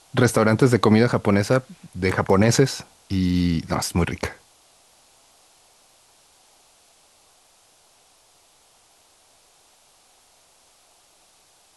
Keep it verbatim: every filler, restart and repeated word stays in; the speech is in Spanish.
restaurantes de comida japonesa, de japoneses, y no, es muy rica.